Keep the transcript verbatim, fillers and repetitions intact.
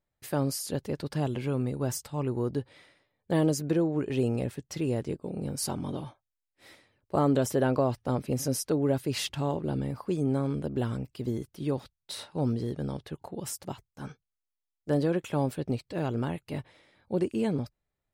fönstret i ett hotellrum i West Hollywood när hennes bror ringer för tredje gången samma dag. På andra sidan gatan finns en stor affischtavla med en skinande blank vit yacht omgiven av turkost vatten. Den gör reklam för ett nytt ölmärke och det är något